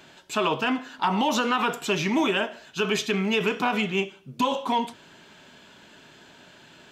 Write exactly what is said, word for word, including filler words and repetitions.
przelotem, a może nawet przezimuję, żebyście mnie wyprawili dokąd